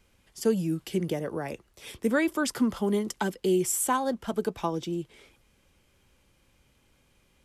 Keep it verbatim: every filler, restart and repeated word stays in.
so you can get it right. The very first component of a solid public apology